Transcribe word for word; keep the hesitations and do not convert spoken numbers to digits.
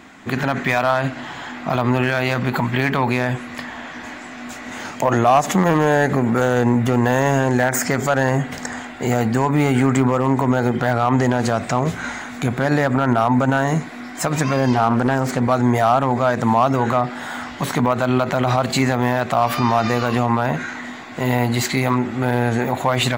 कितना प्यारा है अल्हम्दुलिल्लाह। ये अभी कंप्लीट हो गया है। और लास्ट में मैं जो नए हैं लैंडस्केपर हैं या जो भी है यूट्यूबर, उनको मैं पैगाम देना चाहता हूँ कि पहले अपना नाम बनाएं, सबसे पहले नाम बनाएं, उसके बाद मियार होगा, एतमाद होगा, उसके बाद अल्लाह ताला हर चीज़ हमें अता फरमा देगा जो हमें जिसकी हम ख्वाहिश रख